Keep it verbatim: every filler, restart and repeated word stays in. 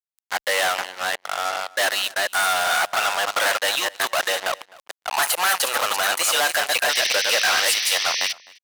ada yang uh, dari uh, apa namanya berada YouTube, ada yang macam-macam teman-teman. Nanti silakan cek aja bagian analisis channel.